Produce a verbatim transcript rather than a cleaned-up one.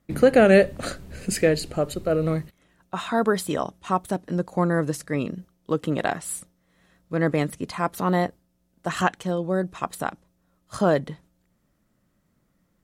You click on it, this guy just pops up out of nowhere. A harbor seal pops up in the corner of the screen, looking at us. When Urbanski taps on it, the hot kill word pops up. Hood.